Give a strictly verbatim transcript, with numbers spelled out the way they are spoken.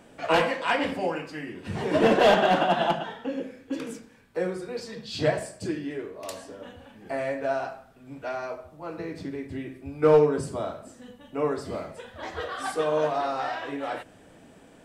I can, I can forward it to you. just, it was initially just to you also. And uh, uh, one day, two day, three day, no response. No response. So, uh, you know, I